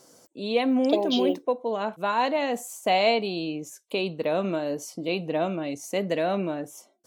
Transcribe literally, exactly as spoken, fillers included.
E é muito, Entendi. muito popular. Várias séries, K-dramas, J-dramas, C-dramas